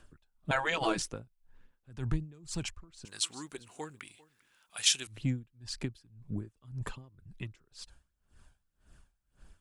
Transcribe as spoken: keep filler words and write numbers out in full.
I realized that, had there been no such person as Reuben Hornby, I should have viewed Miss Gibson with uncommon interest.